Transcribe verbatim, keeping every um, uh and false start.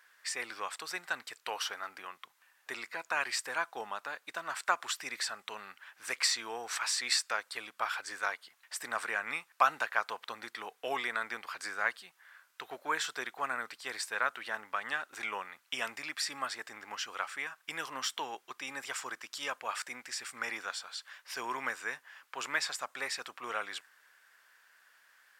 Σέλιδο αυτό δεν ήταν και τόσο εναντίον του. Τελικά τα αριστερά κόμματα ήταν αυτά που στήριξαν τον δεξιό, φασίστα κλπ. Χατζηδάκη. Στην αυριανή, πάντα κάτω από τον τίτλο «Όλοι εναντίον του Χατζηδάκη», το ΚΚΕ Εσωτερικού Ανανεωτική Αριστερά του Γιάννη Μπανιά δηλώνει: «Η αντίληψή μας για την δημοσιογραφία είναι γνωστό ότι είναι διαφορετική από αυτήν της εφημερίδας σας. Θεωρούμε δε πως μέσα στα πλαίσια του πλουραλισμού